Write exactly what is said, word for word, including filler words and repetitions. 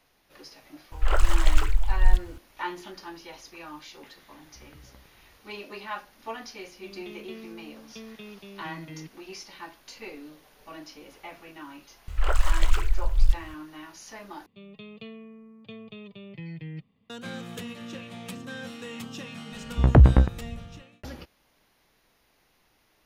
people stepping forward. No. Um, and sometimes, yes, we are short of volunteers. We, we have volunteers who do the evening meals, and we used to have two volunteers every night, and we've dropped down now so much.